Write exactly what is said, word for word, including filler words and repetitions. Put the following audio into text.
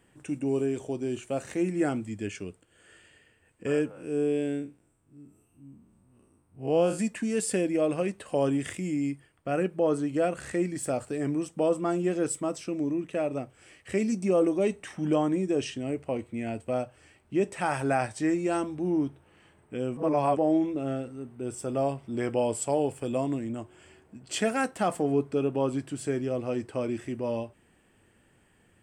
تو دوره خودش و خیلی هم دیده شد. بازی توی سریال های تاریخی برای بازیگر خیلی سخته. امروز باز من یه قسمتش رو مرور کردم، خیلی دیالوگای طولانی داشتین های پاکنیت و یه ته لهجه‌ای هم بود بالا با اون به اصطلاح لباس ها و فلان و اینا. چقدر تفاوت داره بازی تو سریال های تاریخی با